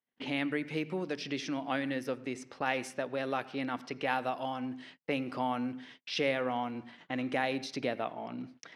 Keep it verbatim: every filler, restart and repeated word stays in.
Canberra people, the traditional owners of this place that we're lucky enough to gather on, think on, share on, and engage together on.